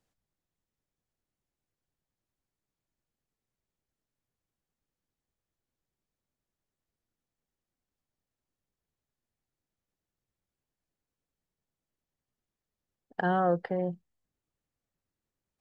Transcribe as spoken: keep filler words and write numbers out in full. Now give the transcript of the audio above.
اه اوكي.